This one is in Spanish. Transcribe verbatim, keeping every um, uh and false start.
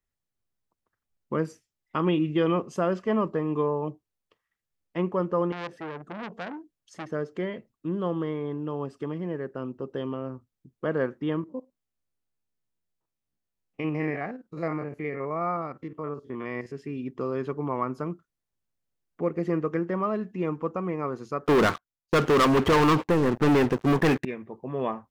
Pues a mí, yo no, sabes que no tengo, en cuanto a universidad como tal, sí, sabes que no me, no es que me genere tanto tema perder tiempo en general, o sea, me refiero a tipo los meses y todo eso como avanzan, porque siento que el tema del tiempo también a veces satura, satura mucho a uno tener pendiente como que el tiempo, cómo va.